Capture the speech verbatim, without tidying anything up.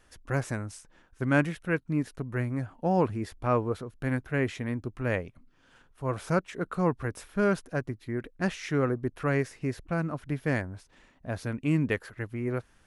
presence, the magistrate needs to bring all his powers of penetration into play, for such a culprit's first attitude as surely betrays his plan of defense, as an index reveals